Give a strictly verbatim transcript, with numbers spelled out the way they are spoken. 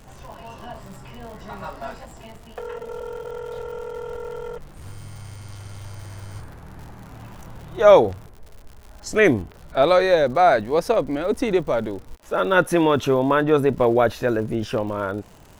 Yo, Slim. Hello, yeah, Badge. What's up, man? What's the pado? It's not nothing much, yo. Man, just dey watch television, man.